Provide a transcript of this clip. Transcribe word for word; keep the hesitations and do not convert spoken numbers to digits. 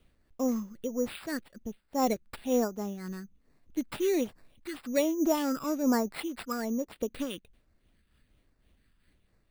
Oh, it was such a pathetic tale, Diana. The tears just rained down over my cheeks while I mixed the cake.